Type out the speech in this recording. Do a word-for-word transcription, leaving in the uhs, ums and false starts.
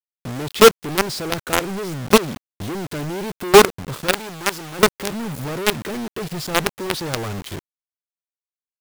مےٚ چھِ تِمن صلاحکارن ہٕنٛز دٔہۍ یِم تعمیری طور بخالی منٛز مدد کرنہٕ ورٲے گنٹہٕ حسابہٕ پونٛسہٕ ہٮ۪وان چھِ۔